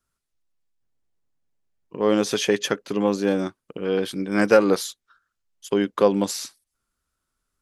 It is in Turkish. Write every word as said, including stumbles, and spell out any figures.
Oynasa şey çaktırmaz yani. Ee, şimdi ne derler? Soyuk kalmaz.